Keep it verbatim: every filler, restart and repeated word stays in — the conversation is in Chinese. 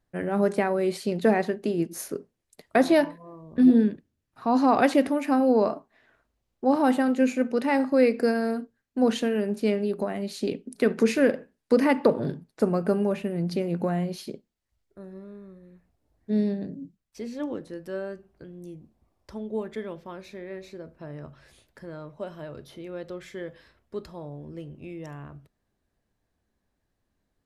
然后加微信，这还是第一次，而且，哦，嗯，好好，而且通常我，我好像就是不太会跟陌生人建立关系，就不是不太懂怎么跟陌生人建立关系。嗯，嗯其实我觉得，嗯，你通过这种方式认识的朋友可能会很有趣，因为都是不同领域啊，